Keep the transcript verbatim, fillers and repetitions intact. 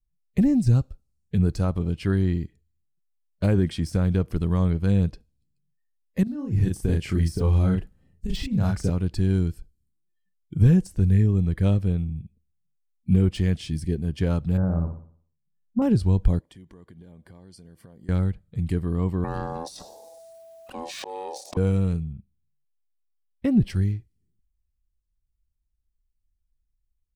and ends up in the top of a tree. I think she signed up for the wrong event. And Millie hits that tree so hard that she knocks out a tooth. That's the nail in the coffin. No chance she's getting a job now. Might as well park two broken down cars in her front yard and give her overalls. Done. In the tree,